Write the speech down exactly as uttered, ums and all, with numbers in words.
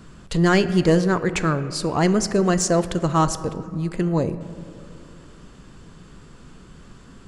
Tonight he does not return, so I must go myself to the hospital. You can wait.